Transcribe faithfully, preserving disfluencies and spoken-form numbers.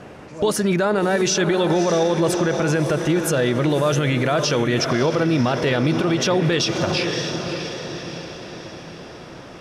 Posljednjih dana najviše je bilo govora o odlasku reprezentativca i vrlo važnog igrača u riječkoj obrani Mateja Mitrovića u Bešiktaš.